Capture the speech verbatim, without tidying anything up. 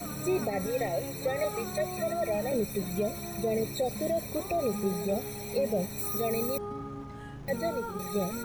ଶ୍ରୀ ବାଜିରାଓ ଜଣେ ବିଚକ୍ଷଣ ରଣନୀତିଜ୍ଞ, ଜଣେ ଚତୁର କୂଟନୀତିଜ୍ଞ ଏବଂ ଜଣେ ରାଜନୀତିଜ୍ଞ।